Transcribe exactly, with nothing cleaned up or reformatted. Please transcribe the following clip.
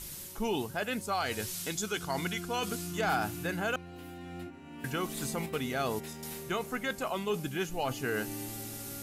Cool, head inside. Into the comedy club? Yeah, then head up your jokes to somebody else. Don't forget to unload the dishwasher.